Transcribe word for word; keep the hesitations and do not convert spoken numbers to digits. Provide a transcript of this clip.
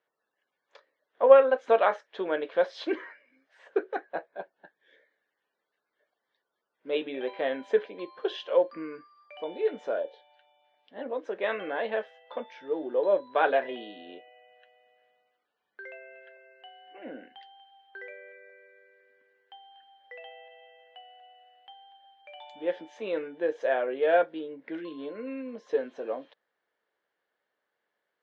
Oh well, let's not ask too many questions. Maybe they can simply be pushed open from the inside. And once again, I have control over Valerie. Hmm. We haven't seen this area being green since a long time.